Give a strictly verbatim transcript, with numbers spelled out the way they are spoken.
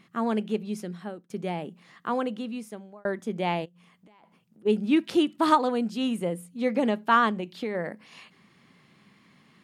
I want to give you some hope today. I want to give you some word today that when you keep following Jesus, you're going to find the cure.